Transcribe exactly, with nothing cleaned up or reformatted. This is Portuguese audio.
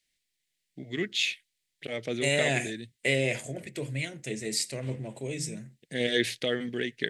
o Groot pra fazer o é, cabo dele. É, Rompe Tormentas? É Storm alguma coisa? É, Stormbreaker.